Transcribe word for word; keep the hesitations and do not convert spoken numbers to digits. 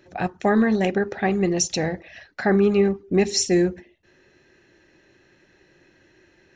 a former Labour Prime Minister, Karmenu Mifsud,